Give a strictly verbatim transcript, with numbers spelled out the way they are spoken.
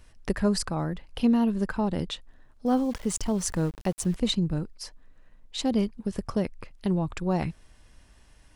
The Coast Guard came out of the cottage, leveled his telescope at some fishing boats, shut it with a click, and walked away.